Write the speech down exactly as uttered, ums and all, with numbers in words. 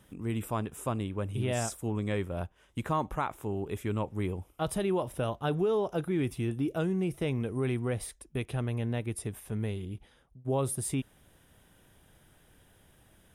really find it funny when he's yeah. falling over. You can't pratfall if you're not real. I'll tell you what, Phil, I will agree with you. The only thing that really risked becoming a negative for me was the C